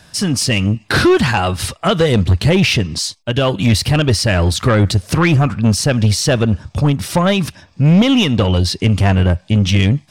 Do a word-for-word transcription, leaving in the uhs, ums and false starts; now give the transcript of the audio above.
Licensing could have other implications. Adult use cannabis sales grow to three hundred seventy-seven point five million dollars in Canada in June.